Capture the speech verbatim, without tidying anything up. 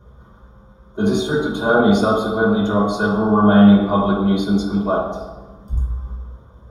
The District Attorney subsequently dropped several remaining public nuisance complaints.